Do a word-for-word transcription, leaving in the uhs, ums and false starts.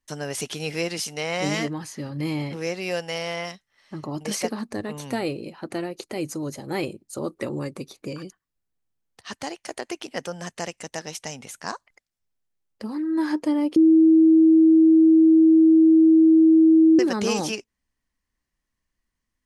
その上責任増えるしね。増えますよね。増えるよね。なんかでした、私が働きたうん。い、働きたい像じゃないぞって思えてきて、働き方的にはどんな働き方がしたいんですか？どんな働き、例えば今の定時、